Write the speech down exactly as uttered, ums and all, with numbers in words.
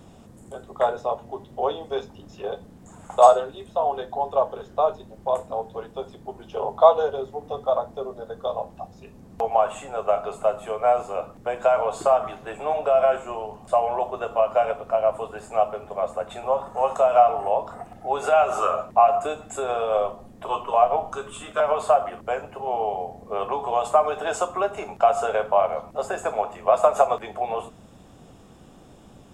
pentru care s-a făcut o investiție, dar în lipsa unei contraprestații din partea autorității publice locale rezultă caracterul nelegal al taxei. O mașină, dacă staționează pe carosabil, deci nu în garajul sau în locul de parcare pe care a fost destinat pentru asta, ci în oricare alt loc, uzează atât uh, trotuarul cât și carosabil. Pentru uh, lucrul ăsta noi trebuie să plătim ca să reparăm. Asta este motiv. Asta înseamnă din punctul nostru